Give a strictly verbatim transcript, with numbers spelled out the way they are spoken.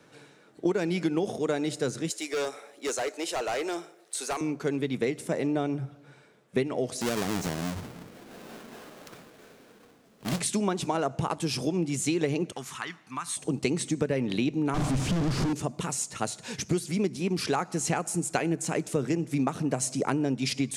Oder nie genug oder nicht das Richtige. Ihr seid nicht alleine. Zusammen können wir die Welt verändern, wenn auch sehr langsam. Liegst du manchmal apathisch rum, die Seele hängt auf Halbmast und denkst über dein Leben nach, wie viel du schon verpasst hast. Spürst, wie mit jedem Schlag des Herzens deine Zeit verrinnt. Wie machen das die anderen, die stets